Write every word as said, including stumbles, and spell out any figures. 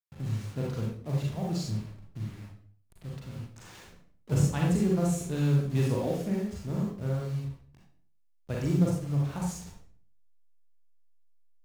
Da drin. Aber ich brauche es nicht. Da drin. Das Einzige, was äh, mir so auffällt, ne, ähm, bei dem, was du noch hast,